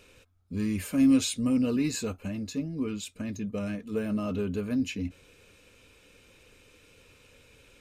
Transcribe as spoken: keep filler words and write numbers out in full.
The famous Mona Lisa painting was painted by Leonardo da Vinci.